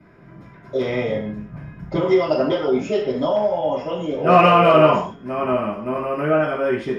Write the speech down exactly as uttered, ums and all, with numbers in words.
Eh, creo que iban a cambiar los billetes, ¿no, Johnny? No, no, no, no, no, no, no, no, no, no iban a cambiar de billetes.